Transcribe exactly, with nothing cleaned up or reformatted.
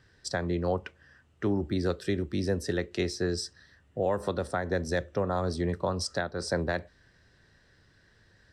Stanley note two rupees or three rupees in select cases, or for the fact that Zepto now has unicorn status and that